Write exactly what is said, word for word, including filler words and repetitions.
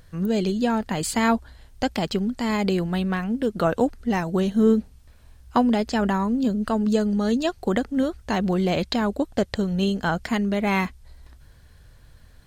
về lý do tại sao tất cả chúng ta đều may mắn được gọi Úc là quê hương. Ông đã chào đón những công dân mới nhất của đất nước tại buổi lễ trao quốc tịch thường niên ở Canberra.